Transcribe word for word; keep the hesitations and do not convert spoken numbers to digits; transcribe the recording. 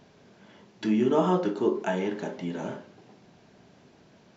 Do YOU know How to Cook Air Karthira